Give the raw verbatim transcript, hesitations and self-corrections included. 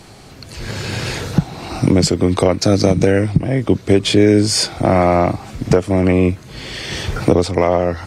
May some good contests out there. Make good pitches. Uh, definitely let us hablar